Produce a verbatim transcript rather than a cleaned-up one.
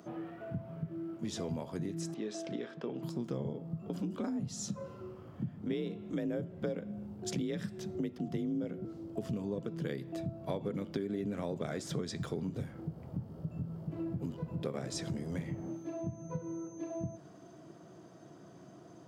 Wieso machen jetzt die das Licht dunkel da auf dem Gleis? Wie wenn jemand das Licht mit dem Dimmer auf null abdreht. Aber natürlich innerhalb ein bis zwei Sekunden. Und da weiss ich nicht mehr.